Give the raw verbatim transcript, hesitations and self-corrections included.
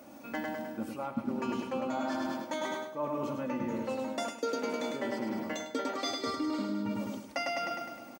The flap doors for the last, God knows how many years.